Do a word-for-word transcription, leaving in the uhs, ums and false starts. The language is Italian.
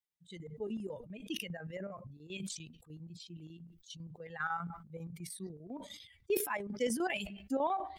Poi io, metti che davvero dieci, quindici lì, cinque là, venti su, ti fai un tesoretto